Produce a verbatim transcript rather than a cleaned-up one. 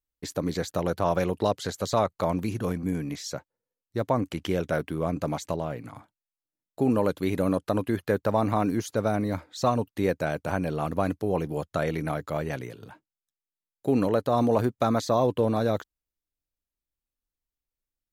Istamisesta olet haaveillut lapsesta saakka on vihdoin myynnissä, ja pankki kieltäytyy antamasta lainaa. Kun olet vihdoin ottanut yhteyttä vanhaan ystävään ja saanut tietää, että hänellä on vain puoli vuotta elinaikaa jäljellä. Kun olet aamulla hyppäämässä autoon ajaksi